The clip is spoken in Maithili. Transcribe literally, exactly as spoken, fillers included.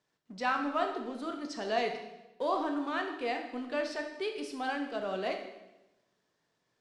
जामवन्त बुजुर्ग छलथि, ओ हनुमानकेँ हुनकर शक्तिक स्मरण करौलथि।